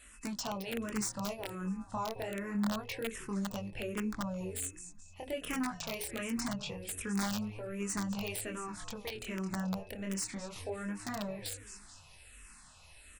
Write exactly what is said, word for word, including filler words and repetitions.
They tell me what is going on far better and more truthfully than paid employees, and they cannot trace my intentions through my inquiries and hasten off to retail them at the Ministry of Foreign Affairs.